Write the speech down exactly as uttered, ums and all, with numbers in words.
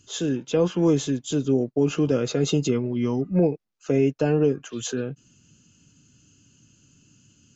是江苏卫视制作播出的相亲节目，由莫非担任主持人。